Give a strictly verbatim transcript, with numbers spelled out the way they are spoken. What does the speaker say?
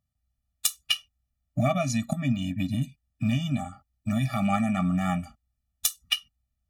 wabaza ikumi n'ibiri na ina noyiha mwana na munana.